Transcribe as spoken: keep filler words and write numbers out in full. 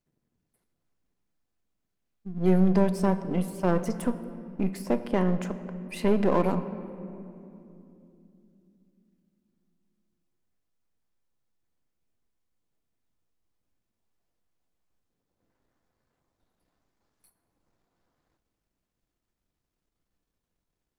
yirmi dört saatin üç saati çok yüksek, yani çok şey bir oran.